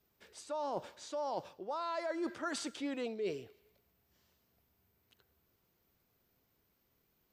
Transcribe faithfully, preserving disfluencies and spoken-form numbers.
Saul, Saul, why are you persecuting me?